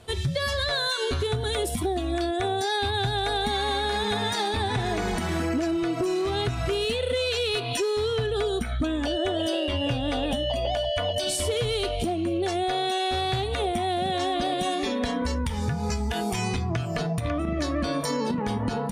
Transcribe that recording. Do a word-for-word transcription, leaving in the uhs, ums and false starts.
dalam kemesraan membuat diriku lupa sekenanya.